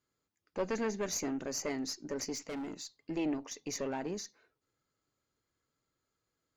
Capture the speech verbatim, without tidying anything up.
Totes les versions recents dels sistemes Linux i Solaris